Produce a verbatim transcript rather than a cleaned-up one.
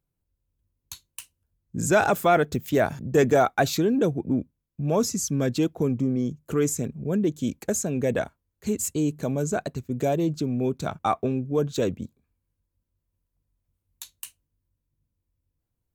Za a fara tafiya daga ashirin da hudu Moses Maje-Kondumi Crescent wanda ke ƙasan gada, kai tsaye kamar za a tafi garejin mota a unguwar Jabi.